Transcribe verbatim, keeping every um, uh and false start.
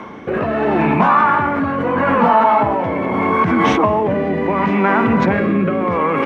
Oh, my mother-in-law, so open and tender.